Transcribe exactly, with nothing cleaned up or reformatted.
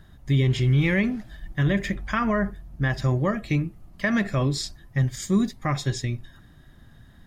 The engineering, electric power, metalworking, chemicals, and food processing